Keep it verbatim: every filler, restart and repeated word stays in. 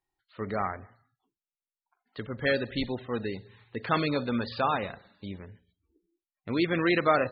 for God, to prepare the people for the, the coming of the Messiah even. And we even read about a